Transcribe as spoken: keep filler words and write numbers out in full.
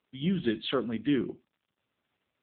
use it certainly do.